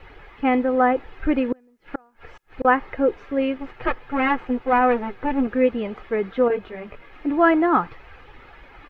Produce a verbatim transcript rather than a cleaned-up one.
Candlelight, pretty women's frocks, black coat sleeves, cut grass and flowers are good ingredients for a joy drink, and why not?